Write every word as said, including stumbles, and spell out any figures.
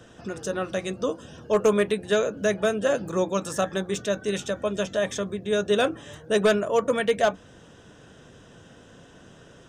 আপনার চ্যানেলটা কিন্তু অটোমেটিক দেখবেন যে গ্রো করতেছে। আপনি বিশটা তিরিশটা পঞ্চাশটা একশো ভিডিও দিলেন, দেখবেন অটোমেটিক